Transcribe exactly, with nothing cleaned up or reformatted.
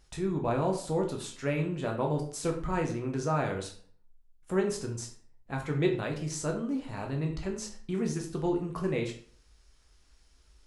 too, by all sorts of strange and almost surprising desires. For instance, after midnight he suddenly had an intense, irresistible inclination